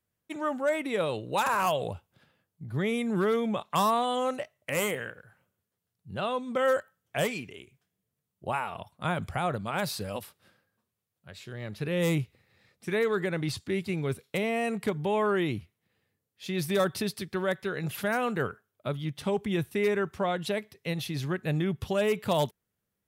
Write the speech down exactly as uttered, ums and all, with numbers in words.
Green Room Radio. Wow. Green Room on air. Number eighty. Wow. I am proud of myself. I sure am. Today, today we're going to be speaking with Ann Kabori. She is the artistic director and founder of Utopia Theater Project, and she's written a new play called